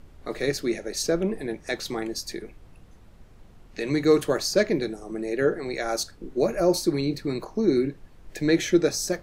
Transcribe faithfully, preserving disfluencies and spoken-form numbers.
Okay, so we have a seven and an x minus two. Then we go to our second denominator and we ask, what else do we need to include to make sure the second